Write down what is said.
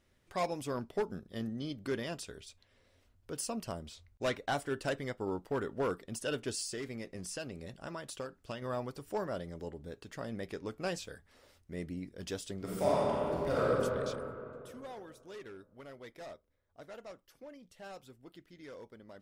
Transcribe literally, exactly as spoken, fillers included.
Problems are important and need good answers. But sometimes, like after typing up a report at work, instead of just saving it and sending it, I might start playing around with the formatting a little bit to try and make it look nicer. Maybe adjusting the font or paragraph spacing. Two hours later, when I wake up, I've got about twenty tabs of Wikipedia open in my